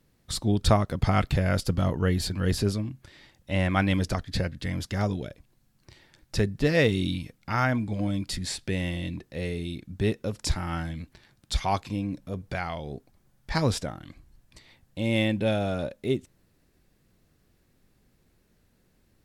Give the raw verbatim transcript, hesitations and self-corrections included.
School Talk, a podcast about race and racism. And my name is Doctor Chadwick James Galloway. Today, I'm going to spend a bit of time talking about Palestine. And uh, it